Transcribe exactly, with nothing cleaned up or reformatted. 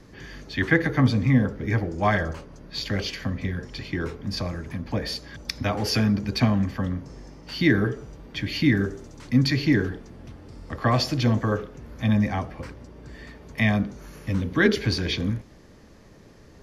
So your pickup comes in here, but you have a wire stretched from here to here and soldered in place. That will send the tone from here to here, into here, across the jumper, and in the output. And in the bridge position,